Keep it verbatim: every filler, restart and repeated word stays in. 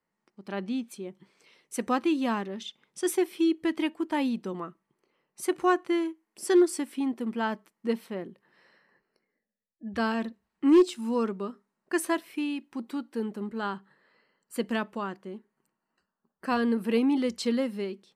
O tradiție. Se poate iarăși să se fi petrecut aidoma. Se poate să nu se fi întâmplat de fel. Dar nici vorbă că s-ar fi putut întâmpla. Se prea poate ca în vremile cele vechi